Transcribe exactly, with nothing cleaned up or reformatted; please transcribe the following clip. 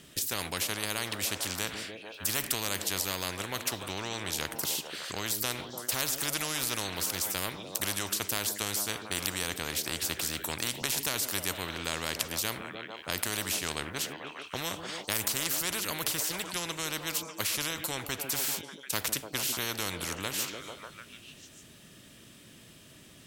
İstemem, başarıyı herhangi bir şekilde direkt olarak cezalandırmak çok doğru olmayacaktır. O yüzden ters gridin o yüzden olmasını istemem. Grid yoksa ters dönse belli bir yere kadar işte ilk sekiz, ilk on, ilk beşi ters grid yapabilirler belki diyeceğim. Belki öyle bir şey olabilir. Ama yani keyif verir ama kesinlikle onu böyle bir aşırı kompetitif, taktik bir şeye döndürürler.